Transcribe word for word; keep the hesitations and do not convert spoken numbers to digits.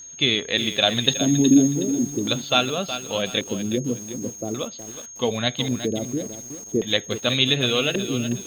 que eh, literalmente están muriendo y tú los salvas, o entre comillas los, los salvas, con una quimioterapia que le cuesta miles de dólares y